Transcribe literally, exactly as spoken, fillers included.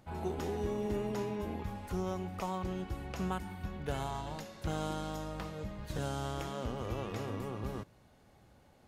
cũ thương con mắt đã ta chờ.